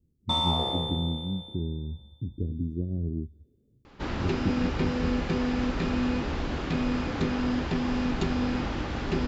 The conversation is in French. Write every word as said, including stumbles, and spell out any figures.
Des musiques euh, hyper bizarres ou...